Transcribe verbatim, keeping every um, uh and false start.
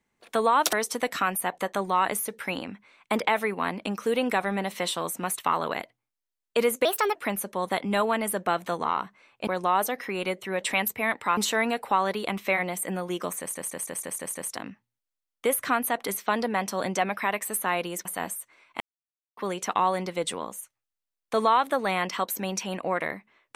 The law refers to the concept that the law is supreme, and everyone, including government officials, must follow it. It is based on the principle that no one is above the law, where laws are created through a transparent process, ensuring equality and fairness in the legal system. This concept is fundamental in democratic societies and equally to all individuals. The law of the land helps maintain order,